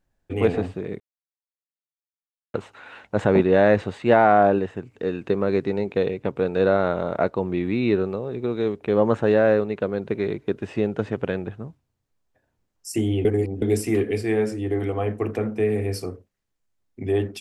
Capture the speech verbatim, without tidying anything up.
pues Bien. este, las habilidades sociales, el, el tema que tienen que, que aprender a, a convivir, ¿no? Yo creo que, que va más allá de únicamente que, que te sientas y aprendes, ¿no? Sí, creo que, creo que sí, eso es así, yo creo que lo más importante es eso. De hecho,